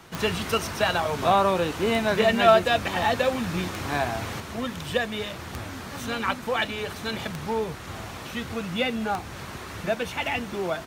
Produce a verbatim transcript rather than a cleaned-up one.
انت جيت تسقسي على عمر ضروري ديما لانه هذا بحال هذا ولدي اه ولد الجميع خصنا نعطفوا عليه خصنا نحبوه باش يكون ديالنا دابا شحال عنده